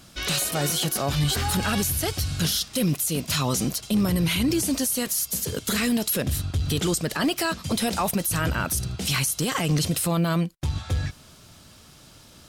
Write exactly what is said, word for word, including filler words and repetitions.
Das weiß ich jetzt auch nicht. Von A bis Z? Bestimmt zehntausend. In meinem Handy sind es jetzt dreihundertfünf. Geht los mit Annika und hört auf mit Zahnarzt. Wie heißt der eigentlich mit Vornamen?